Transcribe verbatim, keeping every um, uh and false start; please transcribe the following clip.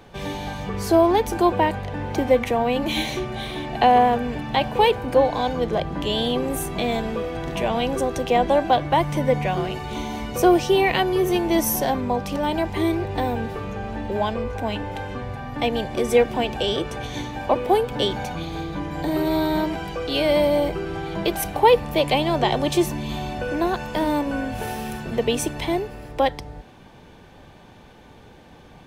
So let's go back to the drawing. um, I quite go on with like games and drawings altogether, but back to the drawing. So here I'm using this uh, multi-liner pen, um, one point, I mean zero point eight or zero point eight. Um, yeah, it's quite thick, I know that, which is not um, the basic pen, but